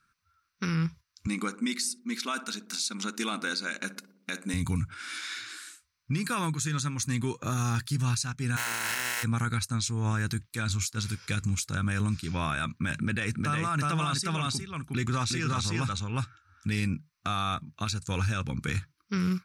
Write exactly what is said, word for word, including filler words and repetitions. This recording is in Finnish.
Mm. Niin kuin, että miksi, miksi laittaisitte semmoiseen tilanteeseen, että, että niin kuin, niin kauan kuin siinä on semmoista niin kuin, äh, kivaa säpinää, mä rakastan sua ja tykkään susta ja sä tykkäät musta ja meillä on kivaa ja me, me deit, me deit, tavallaan, tavallaan silloin, tavallaan silloin kun liikutaan sillä tasolla, tasolla, niin äh, asiat voi olla helpompia. Mm.